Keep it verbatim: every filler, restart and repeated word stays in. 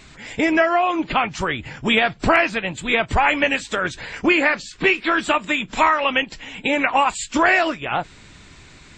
In their own country, we have presidents, we have prime ministers, we have speakers of the parliament in Australia